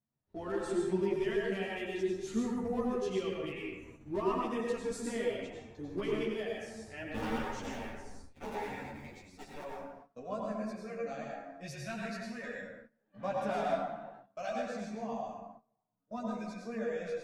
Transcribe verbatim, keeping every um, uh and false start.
Supporters who believe their candidate is the true core of the G O P, Romney then took the stage to wave events and political chants. The one thing that's clear tonight is that nothing's clear. But, uh, but I think she's wrong. One thing that's clear is